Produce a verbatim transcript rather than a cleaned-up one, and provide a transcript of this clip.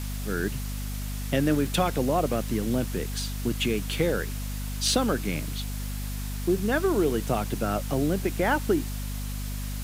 Bird. And then we've talked a lot about the Olympics with Jade Carey. Summer Games. We've never really talked about Olympic athletes